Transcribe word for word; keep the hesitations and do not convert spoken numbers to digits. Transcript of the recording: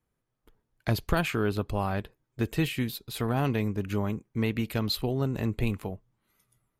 As pressure is applied, the tissues surrounding the joint may become swollen and painful.